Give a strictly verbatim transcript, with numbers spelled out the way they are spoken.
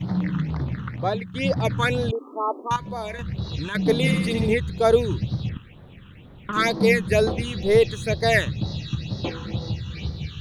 बल्कि अपन लिफाफा पर नकली चिन्हित करू अहाँ के जल्दी भेट सके।